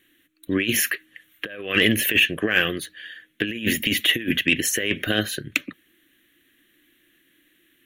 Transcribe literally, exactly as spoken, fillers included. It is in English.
Riesk, though on insufficient grounds, believes these two to be the same person.